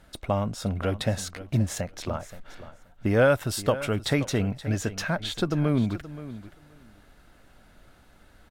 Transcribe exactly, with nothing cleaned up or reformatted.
plants and grotesque insect life. The Earth has stopped rotating and is attached to the Moon with